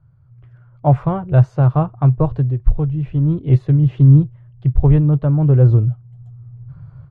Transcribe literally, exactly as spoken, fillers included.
Enfin, la Sahara importe des produits finis et semi-finis qui proviennent notamment de la zone.